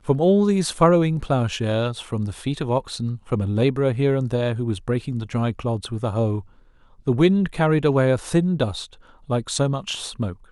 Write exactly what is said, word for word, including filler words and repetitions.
From all these furrowing ploughshares, from the feet of oxen, from a labourer here and there who was breaking the dry clods with a hoe, the wind carried away a thin dust like so much smoke.